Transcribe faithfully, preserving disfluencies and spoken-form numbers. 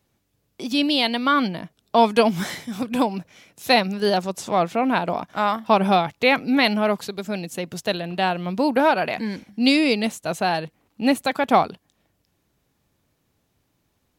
gemene man av de, av de fem vi har fått svar från här då ja. har hört det, men har också befunnit sig på ställen där man borde höra det. Mm. Nu är nästa så här, nästa kvartal.